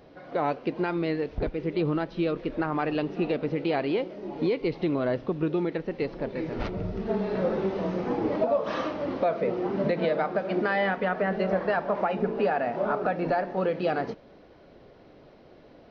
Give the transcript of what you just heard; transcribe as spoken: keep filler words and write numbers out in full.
कितना कैपेसिटी होना चाहिए और कितना हमारे लंग्स की कैपेसिटी आ रही है, ये टेस्टिंग हो रहा है। इसको ब्रीदोमीटर से टेस्ट करते थे। परफेक्ट। देखिए अब आपका कितना है, आप यहाँ पे यहाँ देख सकते हैं, आपका फाइव फिफ्टी आ रहा है, आपका डिज़ायर फोर एटी आना चाहिए।